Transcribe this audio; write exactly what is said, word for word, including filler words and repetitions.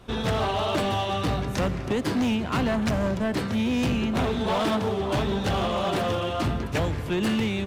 ثبتني على هذا الدين الله الله واغفر لي